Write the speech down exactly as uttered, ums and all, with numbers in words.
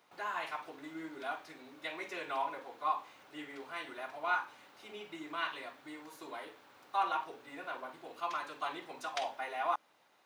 ได้ครับผมรีวิวอยู่แล้วถึงยังไม่เจอน้องเนี่ยผมก็รีวิวให้อยู่แล้วเพราะว่าที่นี่ดีมากเลยวิวสวยต้อนรับผมดีตั้งแต่วันที่ผมเข้ามาจนตอนนี้ผมจะออกไปแล้วอ่ะ